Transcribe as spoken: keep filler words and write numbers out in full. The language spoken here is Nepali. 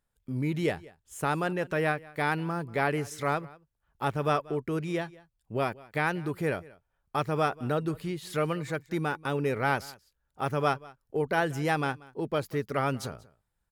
मिडिया सामान्यतया कानमा गाडे स्राव अथवा ओटोरिया वा कान दुखेर अथवा नदुखी श्रवण शक्तिमा आउने ह्रास अथवा ओटाल्जियामा उपस्थित रहन्छ।